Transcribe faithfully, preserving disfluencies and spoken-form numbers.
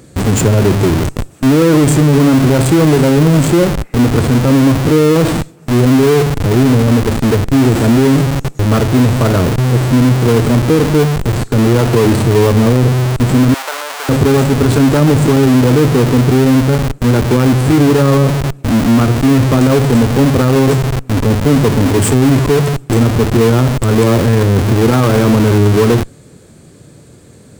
funcionario público. Luego hicimos una ampliación de la denuncia, donde presentamos más pruebas y donde hay uno digamos, que se investigue también, Martínez Palau, ex ministro de Transporte, ex candidato a vicegobernador. La prueba que presentamos fue el boleto de compra y venta en la cual figuraba Martínez Palau como comprador en conjunto con José Hijo de una propiedad, eh, figuraba digamos, en el boleto